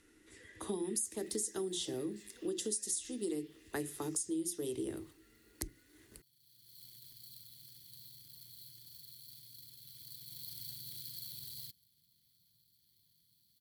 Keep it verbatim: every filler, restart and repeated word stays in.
Combs kept his own show, which was distributed by Fox News Radio.